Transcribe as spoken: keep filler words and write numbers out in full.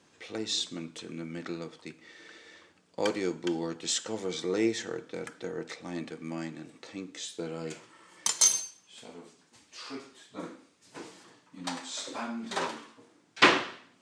placement in the middle of the audio board discovers later that they're a client of mine and thinks that I sort of tricked them, you know, spammed them